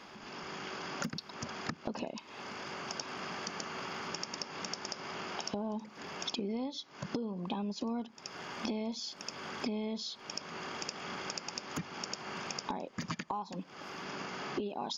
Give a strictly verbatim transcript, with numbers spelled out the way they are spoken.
Okay. Uh, do this. Boom. Diamond sword. This. This. Alright. Awesome. We are